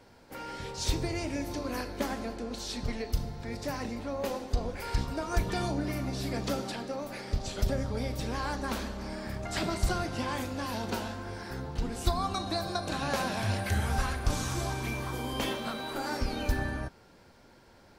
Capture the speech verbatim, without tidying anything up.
십일 일을 돌아다녀도 십일 일 그 자리로 널 떠올리는 시간조차도 줄어들고 있질 않아. 잡았어야 했나봐. 보내서 넌 됐나봐.